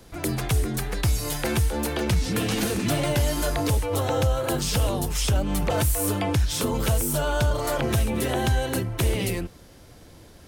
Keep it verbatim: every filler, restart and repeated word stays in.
мейлі топырақ жауып жанбасын, жыл ғасырлар мәңгілікпен.